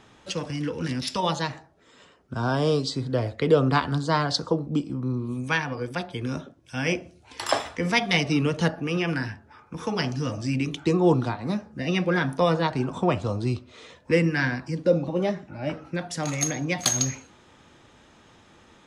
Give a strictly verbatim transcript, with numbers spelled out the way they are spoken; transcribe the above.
cho cái lỗ này nó to ra. Đấy, để cái đường đạn nó ra nó sẽ không bị va vào cái vách này nữa. Đấy, cái vách này thì nói thật với anh em là nó không ảnh hưởng gì đến tiếng ồn cả nhá. Đấy, anh em có làm to ra thì nó không ảnh hưởng gì, nên là yên tâm các bác nhá. Đấy, nắp sau này em lại nhét vào này.